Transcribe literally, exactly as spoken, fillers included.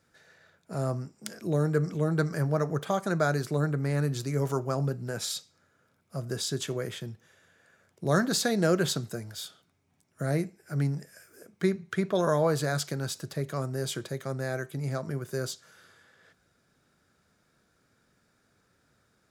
Um, learn to, learn to, and what we're talking about is learn to manage the overwhelmedness of this situation. Learn to say no to some things, right? I mean, pe- people are always asking us to take on this or take on that, or can you help me with this?